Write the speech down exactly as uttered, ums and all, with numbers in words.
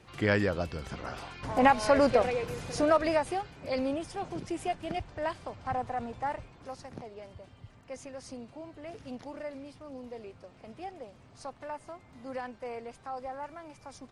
que haya gato encerrado. En absoluto. Es una obligación. El ministro de Justicia tiene plazos para tramitar los expedientes, que si los incumple, incurre él mismo en un delito. ¿Entiende? Esos plazos, durante el estado de alarma, han estado